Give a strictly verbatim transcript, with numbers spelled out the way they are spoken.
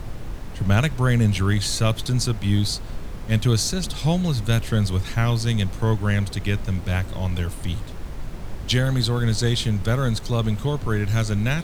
traumatic brain injury, substance abuse, and to assist homeless veterans with housing and programs to get them back on their feet. Jeremy's organization, Veterans Club Incorporated, has a natural